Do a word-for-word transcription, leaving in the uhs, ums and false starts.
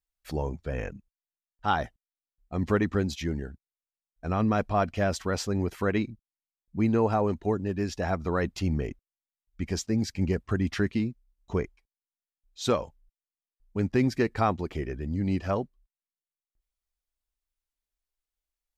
Flowing fan. Hi, I'm Freddie Prinze Junior, and on my podcast, Wrestling with Freddie, we know how important it is to have the right teammate, because things can get pretty tricky quick. So, when things get complicated and you need help,